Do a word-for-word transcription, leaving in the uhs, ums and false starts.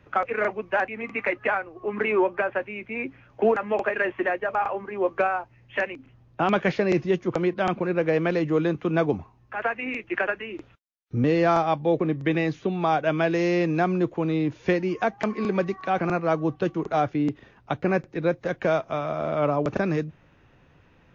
كإرّا قدّاتي مدي كيتانو عمري وقا سديتي كون أمو كإرّا سلاجبا عمري وقا شنيت أما كشنيت يجو كميتان كون إرّا جايمالي جولين تون نجوم كتادي كتادي ميا أبو كوني بنين سما دمالي نمني كوني فدي أكم إلي مديكا كان راغو تجو رافي أكنت إرّت أكا راوتان هد